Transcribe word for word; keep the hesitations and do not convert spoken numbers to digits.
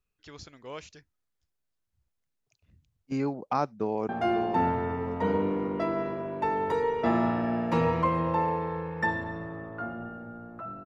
que você não gosta? Eu adoro.